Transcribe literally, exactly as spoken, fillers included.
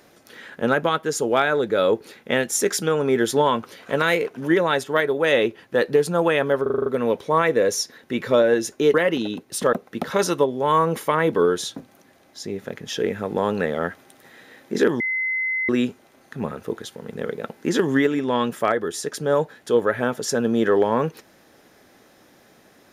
And I bought this a while ago, and it's six millimeters long, and I realized right away that there's no way I'm ever going to apply this because it already starts, because of the long fibers. See if I can show you how long they are. These are really, come on, focus for me, there we go. These are really long fibers, six mil to over half a centimeter long.